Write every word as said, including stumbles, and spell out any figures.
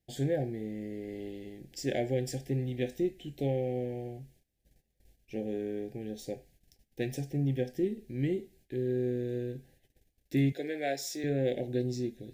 fonctionnaire, mais tu sais, avoir une certaine liberté tout en. Genre, euh, comment dire ça? T'as une certaine liberté, mais euh, t'es quand même assez euh, organisé, quoi.